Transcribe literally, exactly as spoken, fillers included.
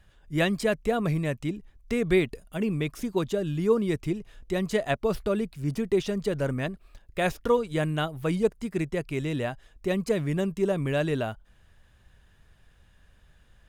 यांच्या त्या महिन्यातील ते बेट आणि मेक्सिकोच्या लिओन येथील त्यांच्या ॲपॉस्टॉलिक व्हिजिटेशनच्या दरम्यान कॅस्ट्रो यांना वैयक्तिकरित्या केलेल्या त्यांच्या विनंतीला मिळालेला